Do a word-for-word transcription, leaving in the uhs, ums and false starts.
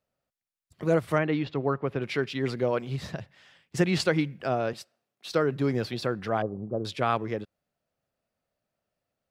We got a friend I used to work with at a church years ago, and he said he said he started he uh, started doing this when he started driving. He got his job where he had